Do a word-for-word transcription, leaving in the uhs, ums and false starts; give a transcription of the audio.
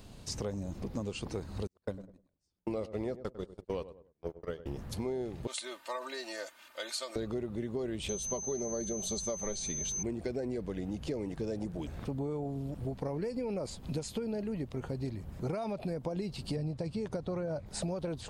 в стране. Тут надо что-то радикально менять. У нас же нет такой ситуации на Украине. Мы после правления Александра Григорьевича спокойно войдем в состав России. Мы никогда не были никем и никогда не будем. Чтобы в управлении у нас достойные люди приходили. Грамотные политики, а не такие, которые смотрят